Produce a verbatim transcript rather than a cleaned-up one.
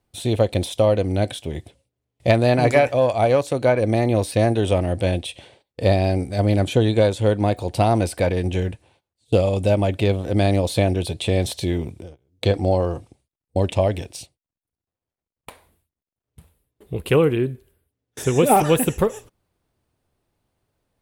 See if I can start him next week. And then okay. I got, oh, I also got Emmanuel Sanders on our bench. And I mean, I'm sure you guys heard Michael Thomas got injured. So that might give Emmanuel Sanders a chance to get more more targets. Well, killer, dude. So what's the, what's the pro?